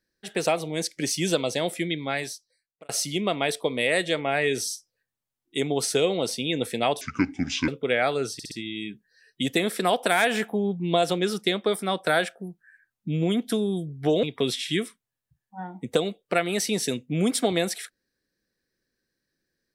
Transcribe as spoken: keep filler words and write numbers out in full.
pesados momentos que precisa, mas é um filme mais pra cima, mais comédia, mais emoção, assim, no final tu fica torcendo por elas. E, e tem um final trágico, mas ao mesmo tempo é um final trágico muito bom e positivo. Ah. Então, pra mim, assim, assim, muitos momentos que